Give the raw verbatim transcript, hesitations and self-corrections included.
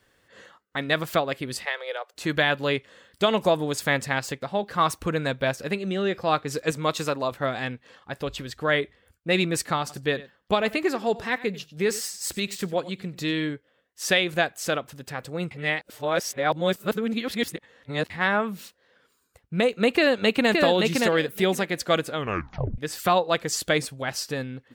I never felt like he was hamming it up too badly. Donald Glover was fantastic. The whole cast put in their best. I think Emilia Clarke, is, as much as I love her, and I thought she was great, maybe miscast a bit. But I think as a whole package, this speaks to what you can do. Save that setup for the Tatooine. Have... Make, make, a, make an anthology make an, story that feels like it's got its own. This felt like a space western